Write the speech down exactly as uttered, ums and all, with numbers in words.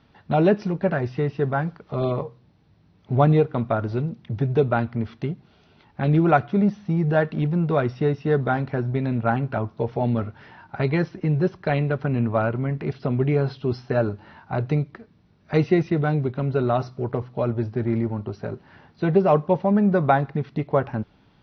Now let's look at I C I C I Bank uh, one year comparison with the Bank Nifty, and you will actually see that even though I C I C I Bank has been a ranked outperformer, I guess in this kind of an environment, if somebody has to sell, I think I C I C I Bank becomes the last port of call which they really want to sell. So it is outperforming the Bank Nifty quite handsomely.